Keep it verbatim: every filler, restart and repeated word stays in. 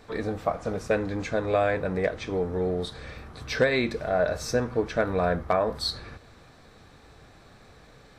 It is in fact an ascending trend line, and the actual rules to trade uh, a simple trend line bounce